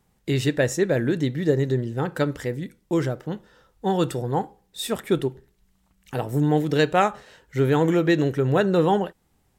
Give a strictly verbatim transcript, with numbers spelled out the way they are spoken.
Et j'ai passé bah, le début d'année deux mille vingt comme prévu au Japon en retournant sur Kyoto. Alors vous ne m'en voudrez pas, je vais englober donc le mois de novembre